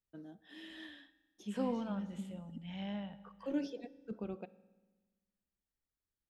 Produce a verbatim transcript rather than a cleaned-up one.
うな気がそうしますね。なんですよね。心開くところが